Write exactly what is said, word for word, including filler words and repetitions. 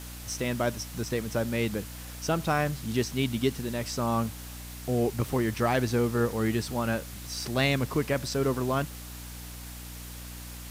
stand by the, the statements I've made, but sometimes you just need to get to the next song or before your drive is over, or you just want to slam a quick episode over lunch.